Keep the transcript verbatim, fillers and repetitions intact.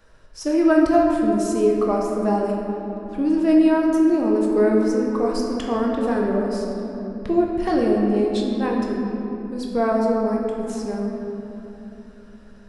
So he went up from the sea across the valley, through the vineyards and the olive groves, and across the torrent of Aneros, toward Pelion, the ancient mountain, whose brows are white with snow.